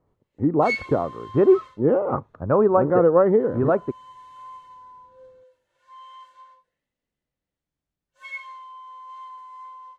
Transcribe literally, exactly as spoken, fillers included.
He liked Calgary. Did he? Yeah. I know he liked it. I got it right here. He liked the...